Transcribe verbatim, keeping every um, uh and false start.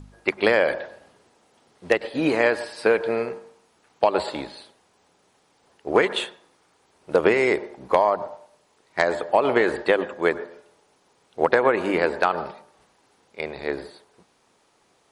declared that he has certain policies which, the way God has always dealt with whatever he has done in his